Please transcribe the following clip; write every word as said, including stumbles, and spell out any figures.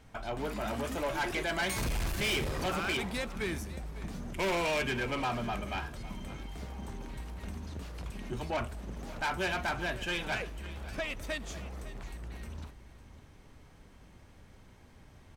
อาวุธก่อนอาวุธสโลว์ทาร์เก็ตได้ไหมนี่เพิ่มสปีดโอ้เดี๋ยวเดี๋ยวมันมามันมามันมาอยู่ข้างบนตามเพื่อนครับตามเพื่อนช่วยกัน